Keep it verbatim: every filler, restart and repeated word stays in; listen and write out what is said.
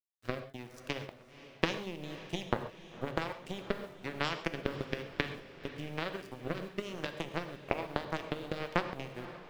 Then you scale. Then you need people. Without people, you're not going to build a big business. If you notice one thing that can